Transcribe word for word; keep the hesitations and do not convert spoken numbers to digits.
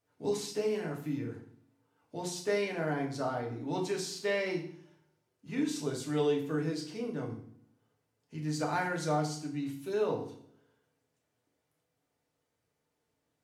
We'll stay in our fear. We'll stay in our anxiety. We'll just stay useless, really, for his kingdom. He desires us to be filled